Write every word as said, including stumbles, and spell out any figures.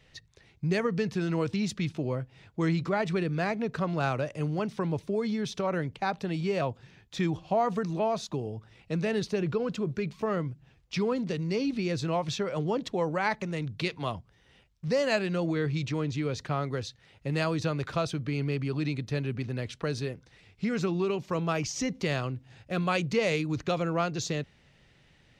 Never been to the Northeast before, where he graduated magna cum laude and went from a four-year starter and captain of Yale to Harvard Law School, and then instead of going to a big firm, joined the Navy as an officer and went to Iraq and then Gitmo. Then out of nowhere, he joins U S Congress, and now he's on the cusp of being maybe a leading contender to be the next president. Here's a little from my sit-down and my day with Governor Ron DeSantis.